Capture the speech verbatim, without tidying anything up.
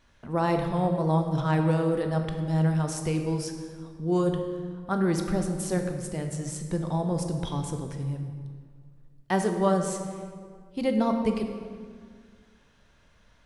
Ride home along the high road and up to the manor house stables would, under his present circumstances, have been almost impossible to him. As it was, he did not think it